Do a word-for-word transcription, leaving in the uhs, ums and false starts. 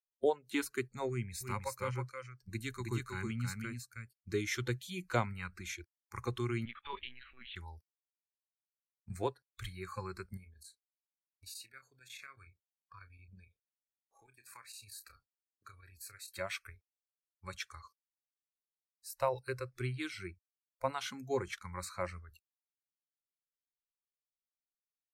Он, дескать, новые места, новые места покажет, покажет, где какой, где какой камень, камень искать. искать. Да еще такие камни отыщет, про которые никто и не слыхивал. Вот приехал этот немец. Из себя худощавый, а видный. Ходит фарсиста, говорит с растяжкой, в очках. Стал этот приезжий по нашим горочкам расхаживать.